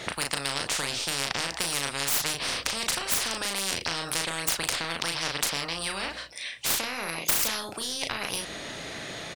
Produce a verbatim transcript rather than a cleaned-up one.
with the military here at the university. Can you tell us how many um, veterans we currently have attending U F? Sure. So we are in